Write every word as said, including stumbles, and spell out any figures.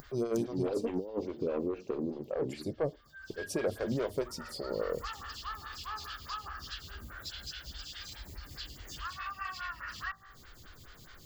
Euh, moi, moi, j'étais à gauche, j'étais à gauche. Ah, je sais pas. Tu sais, la famille, en fait, ils sont... Euh...